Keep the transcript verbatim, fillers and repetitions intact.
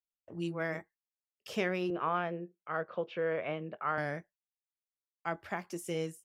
we were carrying on our culture and our our practices